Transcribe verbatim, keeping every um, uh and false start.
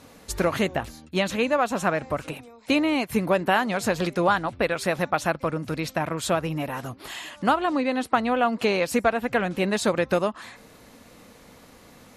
Strojeta. Y enseguida vas a saber por qué. Tiene cincuenta años, es lituano, pero se hace pasar por un turista ruso adinerado. No habla muy bien español, aunque sí parece que lo entiende, sobre todo